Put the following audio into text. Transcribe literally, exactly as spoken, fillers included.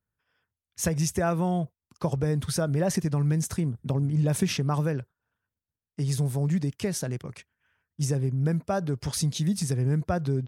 Ça existait avant, Corben, tout ça, mais là, c'était dans le mainstream. Dans le, il l'a fait chez Marvel. Et ils ont vendu des caisses à l'époque. Ils avaient même pas de... Pour Sienkiewicz, ils avaient même pas de,